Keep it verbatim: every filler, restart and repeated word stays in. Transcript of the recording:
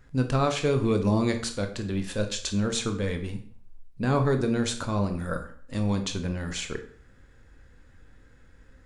Natasha, who had long expected to be fetched to nurse her baby, now heard the nurse calling her and went to the nursery.